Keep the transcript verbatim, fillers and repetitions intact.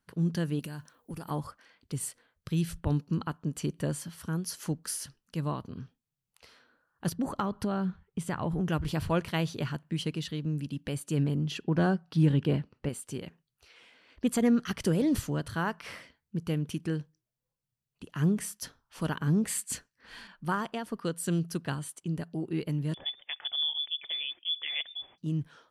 Unterweger oder auch des Briefbombenattentäters Franz Fuchs geworden. Als Buchautor ist er auch unglaublich erfolgreich. Er hat Bücher geschrieben wie Die Bestie Mensch oder Gierige Bestie. Mit seinem aktuellen Vortrag mit dem Titel Die Angst vor der Angst war er vor kurzem zu Gast in der O Ö N W. In